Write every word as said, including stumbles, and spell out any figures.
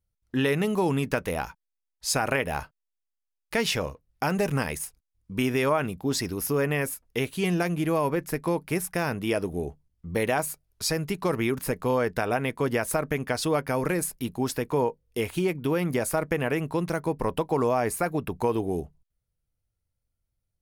Lehenengo unitatea. Sarrera. Kaixo, Ander naiz. Bideoan ikusi duzuenez, egien lan giroa hobetzeko kezka handia dugu. Beraz, sentikor bihurtzeko eta laneko jazarpen kasuak aurrez ikusteko, egiek duen jazarpenaren kontrako protokoloa ezagutuko dugu.